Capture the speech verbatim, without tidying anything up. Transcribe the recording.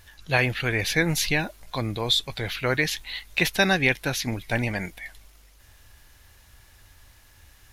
La inflorescencia con dos o tres flores que están abiertas simultáneamente.